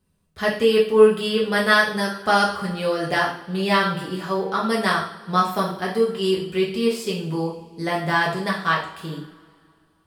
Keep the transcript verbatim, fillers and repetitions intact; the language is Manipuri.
ꯐꯇꯦꯄꯨꯔꯒꯤ ꯃꯅꯥꯛ ꯅꯛꯄ ꯈꯨꯟꯌꯣꯜꯗ ꯃꯤꯌꯥꯝꯒꯤ ꯏꯍꯧ ꯑꯃꯅ ꯃꯐꯝ ꯑꯗꯨꯒꯤ ꯕ꯭ꯔꯤꯇꯤꯁꯁꯤꯡꯕꯨ ꯂꯥꯟꯗꯥꯗꯨꯅ ꯍꯥꯠꯈꯤ꯫